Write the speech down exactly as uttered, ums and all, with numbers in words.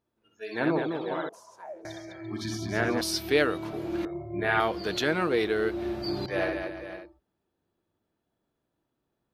the nanoparticle, which is nanospherical. Now, the generator that